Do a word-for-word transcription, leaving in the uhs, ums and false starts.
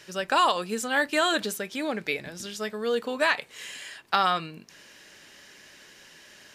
He was like, oh, he's an archaeologist like you want to be. And it was just like a really cool guy. Um,